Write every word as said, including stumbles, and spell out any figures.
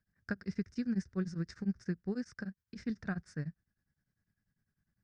Как эффективно использовать функции поиска и фильтрации.